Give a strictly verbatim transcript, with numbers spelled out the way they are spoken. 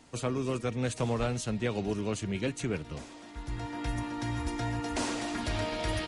Los saludos de Ernesto Morán, Santiago Burgos y Miguel Chiverto.